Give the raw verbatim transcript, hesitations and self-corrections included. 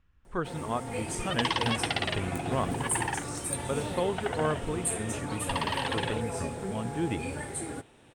A person ought to be punished for being drunk, but a soldier or a policeman should be punished for being drunk on duty.